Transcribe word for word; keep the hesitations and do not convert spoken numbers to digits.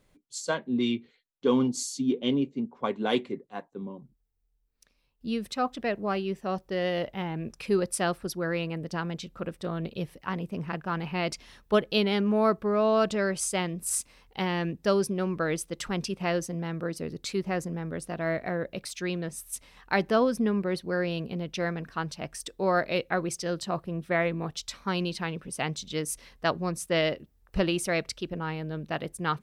certainly don't see anything quite like it at the moment. You've talked about why you thought the um, coup itself was worrying and the damage it could have done if anything had gone ahead. But in a more broader sense, um, those numbers, the twenty thousand members or the two thousand members that are, are extremists, are those numbers worrying in a German context? Or are we still talking very much tiny, tiny percentages that once the police are able to keep an eye on them, that it's not